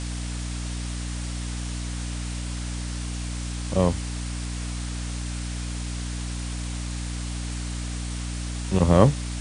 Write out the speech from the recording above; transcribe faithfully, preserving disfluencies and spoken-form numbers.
Oh. Aha.